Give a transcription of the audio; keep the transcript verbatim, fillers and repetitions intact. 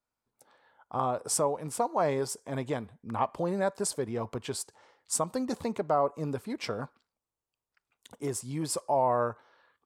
Uh, so in some ways, and again, not pointing at this video, but just something to think about in the future is use our